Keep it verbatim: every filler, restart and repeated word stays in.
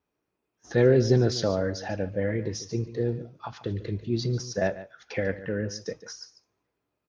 Therizinosaurs had a very distinctive, often confusing set of characteristics.